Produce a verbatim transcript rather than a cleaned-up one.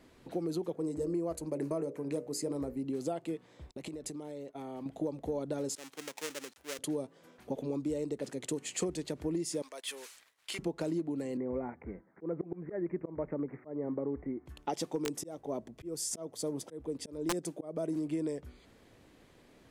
Kumezuka kwenye jamii, watu mbalimbali wakiongea kuhusiana na video zake, lakini hatimaye uh, mkuu wa mkoa wa Dar es Salaam Makonda amechukua hatua kwa kumwambia aende katika kituo chochote cha polisi ambacho kipo karibu na eneo lake. Unazungumziaje kitu ambacho amekifanya Ambaruti? Acha comment yako hapo. Pia usisahau kusubscribe kwenye channel yetu kwa habari nyingine.